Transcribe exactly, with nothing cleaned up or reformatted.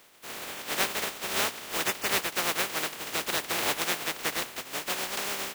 এখান থেকে খুলনা ওই দিক থেকে যেতে হবে, মানে খুলনা একদম অপোজিট দিক থেকে।